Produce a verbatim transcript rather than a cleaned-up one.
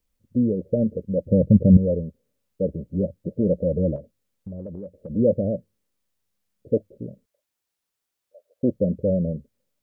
I exemplet med personplanering där det finns jättestora fördelar. Som alla vet, så blir jag så här. Klockrent. Så fort den planen